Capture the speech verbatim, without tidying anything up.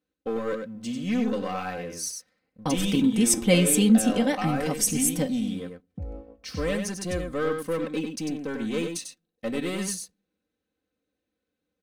or dualize. Auf dem Display sehen Sie Ihre Einkaufsliste. Transitive verb from eighteen thirty-eight, and it is